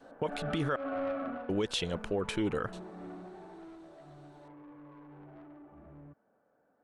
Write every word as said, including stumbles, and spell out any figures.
What could be her bewitching a poor tutor?